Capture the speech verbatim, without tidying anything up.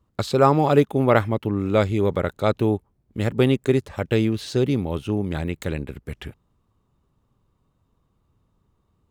اسلام علیکم ورحمۃ اللہ وبرکاتہ مہربٲنی کٔرِتھ ہٹٲیِو سٲری موضوع میانہِ کلینڈر پیٹھہٕ ۔